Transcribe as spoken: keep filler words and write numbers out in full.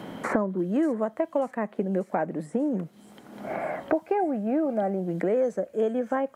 Do you, vou até colocar aqui no meu quadrozinho, porque o you na língua inglesa, ele vai